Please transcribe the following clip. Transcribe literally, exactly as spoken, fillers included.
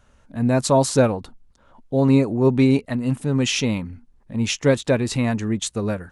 And that's all settled. Only it will be an infamous shame." And he stretched out his hand to reach the letter.